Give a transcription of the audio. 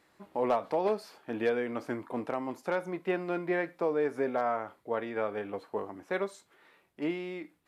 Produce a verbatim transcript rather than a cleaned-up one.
Hola a todos, el día de hoy nos encontramos transmitiendo en directo desde la guarida de los juegameceros y